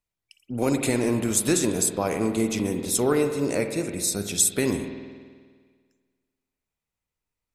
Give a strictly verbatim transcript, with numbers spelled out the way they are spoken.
One can induce dizziness by engaging in disorienting activities such as spinning.